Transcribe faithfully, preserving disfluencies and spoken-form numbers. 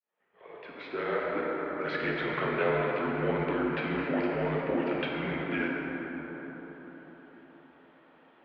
To the staff that this game's gonna come down to third and one, third and two, fourth and one, and fourth and two, and we did.